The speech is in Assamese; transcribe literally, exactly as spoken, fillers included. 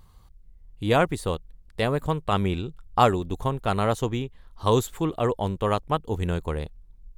ইয়াৰ পিছত তেওঁ এখন তামিল আৰু দুখন কানাড়া ছবি হাউচফুল আৰু অন্তৰাত্মা-ত অভিনয় কৰে।